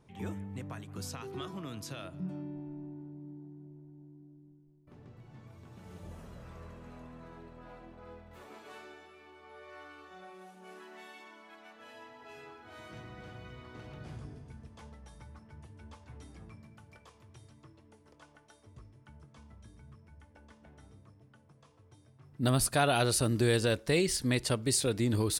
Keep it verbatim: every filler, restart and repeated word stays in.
यो नेपालीको साथमा हुनुहुन्छ। नमस्कार, आज सन् दुई हजार तेइस मे छब्बीस र दिन हो